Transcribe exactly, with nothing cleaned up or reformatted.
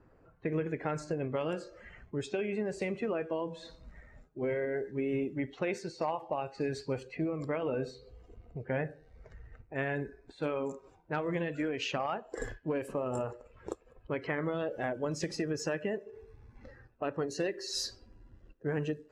take a look at the constant umbrellas. We're still using the same two light bulbs, where we replace the soft boxes with two umbrellas, okay? And so now we're gonna do a shot with uh, my camera at one sixtieth of a second, five point six, three hundred